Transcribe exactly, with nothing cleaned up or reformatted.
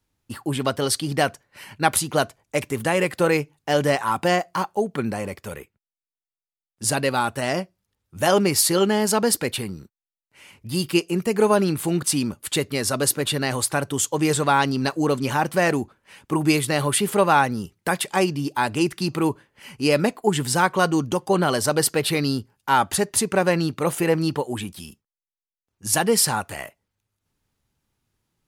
jejich uživatelských dat, například Active Directory, L D A P a Open Directory. Za deváté, velmi silné zabezpečení. Díky integrovaným funkcím, včetně zabezpečeného startu s ověřováním na úrovni hardwaru, průběžného šifrování, Touch I D a Gatekeeperu, je Mac už v základu dokonale zabezpečený a předpřipravený pro firemní použití. Za desáté.